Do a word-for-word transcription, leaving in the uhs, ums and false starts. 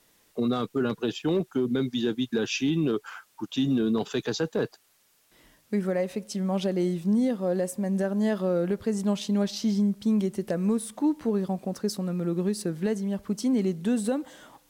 on a un peu l'impression que même vis-à-vis de la Chine, Poutine n'en fait qu'à sa tête. Oui, voilà, effectivement, j'allais y venir. La semaine dernière, le président chinois Xi Jinping était à Moscou pour y rencontrer son homologue russe Vladimir Poutine et les deux hommes